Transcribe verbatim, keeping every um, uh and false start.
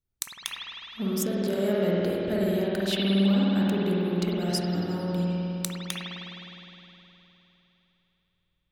Omusajja ayambadde empale eya kacungwa atudde ku ntebe asoma mawulire.